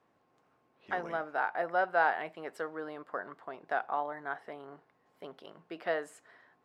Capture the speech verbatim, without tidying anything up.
healing. I love that. I love that. And I think it's a really important point, that all or nothing thinking, because